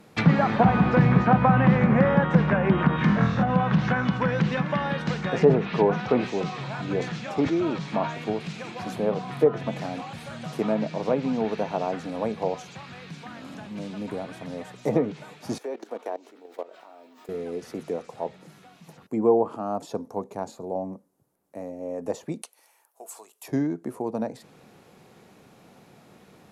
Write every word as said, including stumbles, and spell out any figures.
This is, of course, twenty-fourth year. T B A Masterforce, since Fergus McCann came in riding over the horizon on a white horse. Maybe that was something else. Anyway, since Fergus McCann came over and uh, saved our club, we will have some podcasts along uh, this week. Hopefully two before the next